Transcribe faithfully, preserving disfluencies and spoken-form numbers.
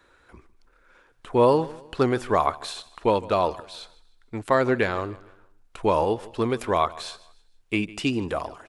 twelve Plymouth Rocks, twelve dollars. And farther down, twelve Plymouth Rocks, eighteen dollars.